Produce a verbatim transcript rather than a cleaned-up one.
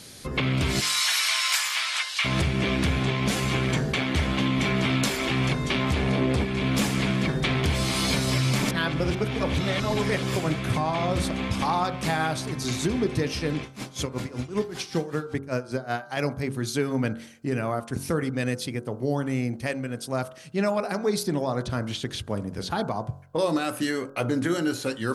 Gentleman Cause podcast. It's a Zoom edition, so it'll be a little bit shorter because uh, I don't pay for Zoom, and you know, after thirty minutes you get the warning, ten minutes left. You know what? I'm wasting a lot of time just explaining this. Hi, Bob. Hello, Matthew. I've been doing this at your